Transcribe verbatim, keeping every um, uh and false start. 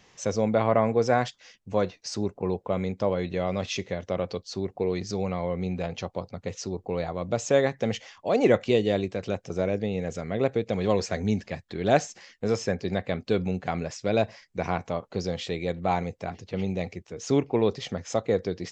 szezonbeharangozást, vagy szurkolókkal, mint tavaly ugye a nagy sikert aratott szurkolói zóna, ahol minden csapatnak egy szurkolójával beszélgettem, és annyira kiegyenlített lett az eredmény, én ezen meglepődtem, hogy valószínűleg mindkettő lesz. Ez azt jelenti, hogy nekem több munkám lesz vele, de hát a közönségért bármit, tehát hogyha mindenkit, szurkolót is, meg szakértőt is